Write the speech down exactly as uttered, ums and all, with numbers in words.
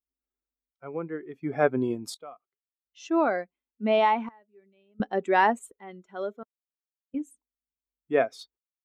I wonder if you have any in stock. Sure. May I have your name, address, and telephone, please? Yes.